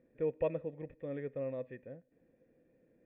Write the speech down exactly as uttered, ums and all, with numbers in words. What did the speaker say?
Те отпаднаха от групата на Лигата на нациите.